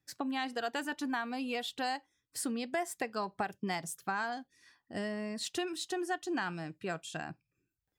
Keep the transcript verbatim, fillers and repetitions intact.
wspomniałaś, Dorota, zaczynamy jeszcze w sumie bez tego partnerstwa. Z czym, z czym zaczynamy, Piotrze?